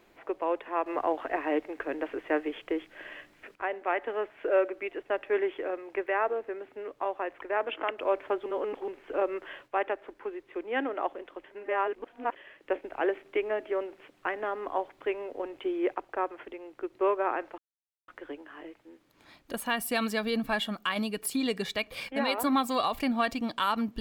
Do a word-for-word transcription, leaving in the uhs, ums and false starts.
aufgebaut haben, auch erhalten können. Das ist ja wichtig. Ein weiteres äh, Gebiet ist natürlich ähm, Gewerbe. Wir müssen auch als Gewerbestandort versuchen, uns ähm, weiter zu positionieren und auch interessant werden. Das sind alles Dinge, die uns Einnahmen auch bringen und die Abgaben für den Bürger einfach gering halten. Das heißt, Sie haben sich auf jeden Fall schon einige Ziele gesteckt. Wenn ja. wir jetzt nochmal so auf den heutigen Abend